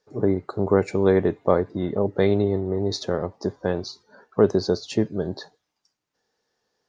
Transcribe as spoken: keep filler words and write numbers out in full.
Lee, congratulated by the Albanian Minister of Defence for this achievement.